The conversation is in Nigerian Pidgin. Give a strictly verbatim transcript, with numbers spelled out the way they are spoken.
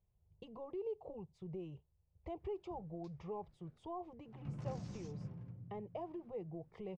E go really cool today. Temperature go drop to twelve degrees Celsius and everywhere go clear